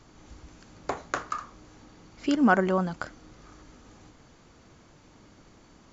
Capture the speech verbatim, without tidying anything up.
фильм орленок